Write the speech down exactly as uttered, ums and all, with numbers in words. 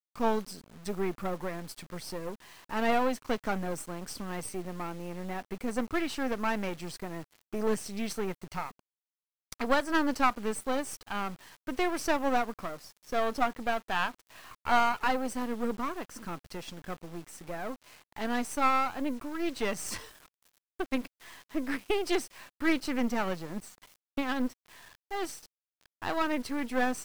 Cold's degree programs to pursue, and I always click on those links when I see them on the internet because I'm pretty sure that my major is going to be listed usually at the top. It wasn't on the top of this list, um, but there were several that were close, so I'll talk about that. Uh, I was at a robotics competition a couple weeks ago, and I saw an egregious, like, egregious breach of intelligence, and just, I wanted to address